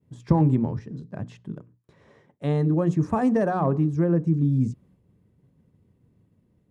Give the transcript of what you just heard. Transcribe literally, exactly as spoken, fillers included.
strong emotions attached to them. And once you find that out, it's relatively easy.